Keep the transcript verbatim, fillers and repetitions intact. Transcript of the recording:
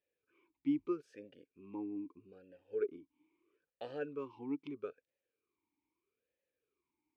ꯄꯤꯄꯜꯁꯤꯡꯒꯤ ꯃꯑꯣꯡ ꯃꯥꯟꯅ ꯍꯧꯔꯛꯏ꯫ ꯑꯍꯥꯟꯕ ꯍꯧꯔꯛꯂꯤꯕ